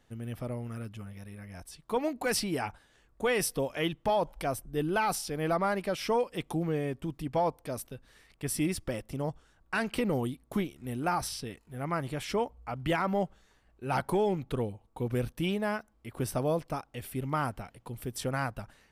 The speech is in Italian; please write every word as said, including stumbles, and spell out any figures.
me ne farò una ragione, cari ragazzi. Comunque sia, questo è il podcast dell'Asse nella Manica Show, e come tutti i podcast che si rispettino, anche noi qui nell'Asse nella Manica Show abbiamo la contro copertina, e questa volta è firmata e confezionata